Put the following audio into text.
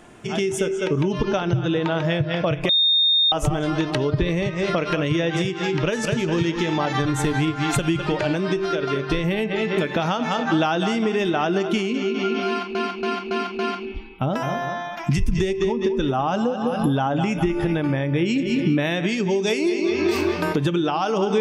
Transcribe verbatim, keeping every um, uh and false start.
के इस रूप का आनंद लेना है और में आनंदित होते हैं और कन्हैया जी ब्रज की होली के माध्यम से भी सभी को आनंदित कर देते हैं। तो कहा लाली मेरे लाल की आ? जित देखो तित लाल, लाली देखने मैं गई, मैं भी हो गई। तो जब लाल हो गई